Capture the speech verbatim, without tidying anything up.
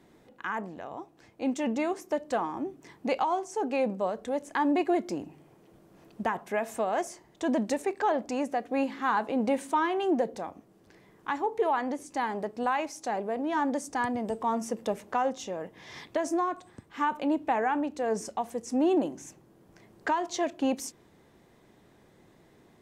Adler introduced the term, they also gave birth to its ambiguity. That refers to the difficulties that we have in defining the term. I hope you understand that lifestyle, when we understand in the concept of culture, does not have any parameters of its meanings. Culture keeps